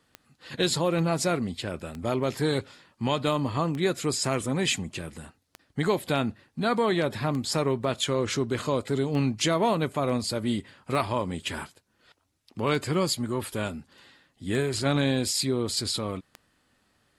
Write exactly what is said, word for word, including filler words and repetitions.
اظهار نظر می کردن و البته مادام هانریت رو سرزنش می کردن. می گفتن نباید همسر و بچه هاشو به خاطر اون جوان فرانسوی رها می کرد. با اعتراض می گفتن یه زن سی و سه سال